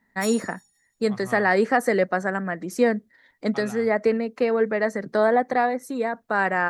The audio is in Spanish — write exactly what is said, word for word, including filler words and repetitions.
una hija, y entonces a Ajá. la hija se le pasa la maldición. Entonces Ala. ella tiene que volver a hacer toda la travesía para